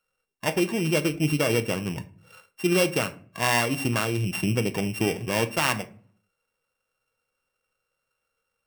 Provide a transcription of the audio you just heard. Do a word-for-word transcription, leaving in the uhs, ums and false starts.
好，回顾一下这个故事到底在讲什么？是不是在讲啊，一群蚂蚁很勤奋的工作，然后蚱蜢